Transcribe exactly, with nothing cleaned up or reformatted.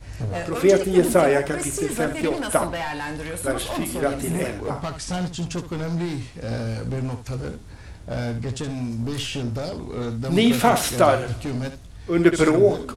Mm. Profeten Jesaja kapitel femtioåtta, vers fyra till elva. Pakistan için çok önemli bir noktadır. Geçen beş yılda Ni fastar under bråk